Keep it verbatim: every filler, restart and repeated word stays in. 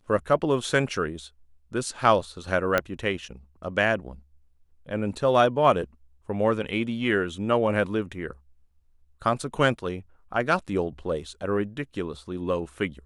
For a couple of centuries, this house has had a reputation, a bad one, and until I bought it, for more than eighty years no one had lived here. Consequently, I got the old place at a ridiculously low figure.